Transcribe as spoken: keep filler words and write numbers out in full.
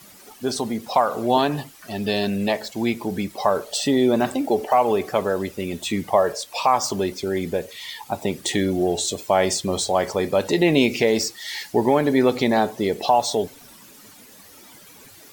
this will be part one, and then next week will be part two. And I think we'll probably cover everything in two parts, possibly three, but I think two will suffice most likely. But in any case, we're going to be looking at the Apostle